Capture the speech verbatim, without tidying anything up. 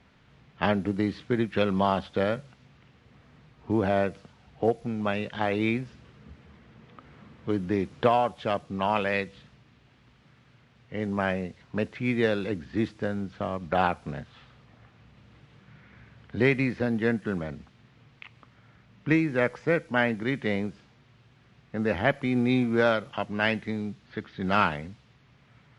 and to the spiritual master who has opened my eyes with the torch of knowledge in my material existence of darkness. Ladies and gentlemen, please accept my greetings in the Happy New Year of nineteen sixty-nine